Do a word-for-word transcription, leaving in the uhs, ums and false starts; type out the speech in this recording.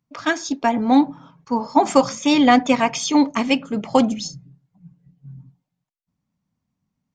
principalement pour renforcer l'interaction avec le produit.